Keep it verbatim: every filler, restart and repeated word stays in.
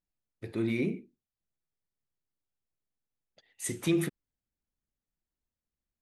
بتقولي ايه؟ ستين في